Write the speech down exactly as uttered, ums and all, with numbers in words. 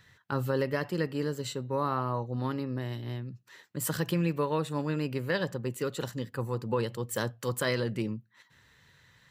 אבל הגעתי לגיל הזה שבו ההורמונים משחקים לי בראש ואומרים לי, גברת, הביציות שלך נרכבות, בואי, את רוצה, את רוצה ילדים.